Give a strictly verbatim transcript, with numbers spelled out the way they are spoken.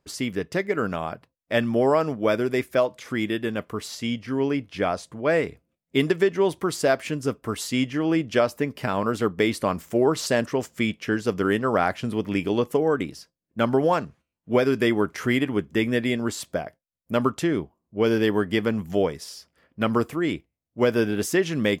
received a ticket or not, and more on whether they felt treated in a procedurally just way. Individuals' perceptions of procedurally just encounters are based on four central features of their interactions with legal authorities. Number one, whether they were treated with dignity and respect. Number two, whether they were given voice. Number three, whether the decision-maker